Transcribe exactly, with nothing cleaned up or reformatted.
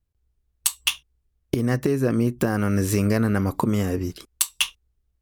Ina tezamu itaano nizingana na makumi abiri.